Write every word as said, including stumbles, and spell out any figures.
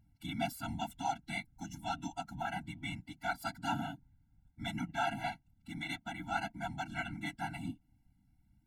ਕਿ ਮੈਂ ਸੰਭਵ ਤੌਰ ਤੇ ਕੁਝ ਵਾਧੂ ਅਖਬਾਰਾਂ ਦੀ ਬੇਨਤੀ ਕਰ ਸਕਦਾ ਹਾਂ? ਮੈਨੂੰ ਡਰ ਹੈ ਕਿ ਮੇਰੇ ਪਰਿਵਾਰਕ ਮੈਂਬਰ ਲੜਨਗੇ ਤਾਂ ਨਹੀਂ।